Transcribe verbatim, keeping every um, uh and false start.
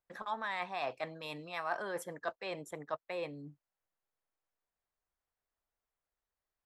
เข้ามาแห่กันเม้นต์เนี่ยว่าเออฉันก็เป็นฉันก็เป็น